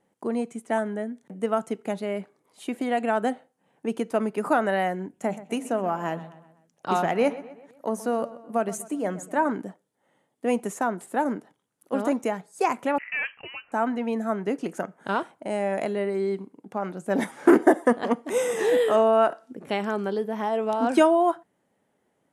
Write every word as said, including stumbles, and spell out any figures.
gå ner till stranden. Det var typ kanske tjugofyra grader. Vilket var mycket skönare än trettio som var här i ja. Sverige. Och så var det stenstrand. Det var inte sandstrand. Och då ja. tänkte jag, jäklar vad sand i min handduk liksom. Ja. Eh, eller i, på andra ställen. Och det kan ju hamna lite här och var. Ja.